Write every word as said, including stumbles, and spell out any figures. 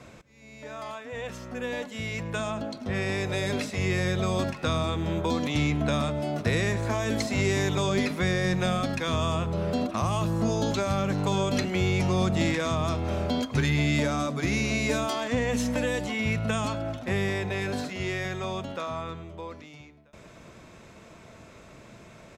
Estrellita en el cielo tan bonita, deja el cielo y ven acá a jugar conmigo ya. Brilla, brilla estrellita en el cielo tan bonita.